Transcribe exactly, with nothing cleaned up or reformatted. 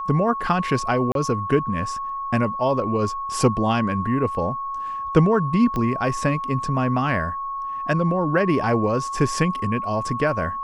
the more conscious I was of goodness and of all that was sublime and beautiful, the more deeply I sank into my mire, and the more ready I was to sink in it altogether.